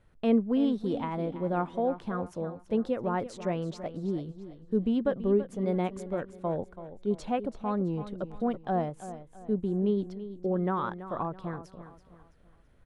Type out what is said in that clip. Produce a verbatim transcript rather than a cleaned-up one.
And we, he added, with our whole counsel, think it right strange that ye, who be but brutes and inexpert folk, do take upon you to appoint us, who be meet or not for our counsel.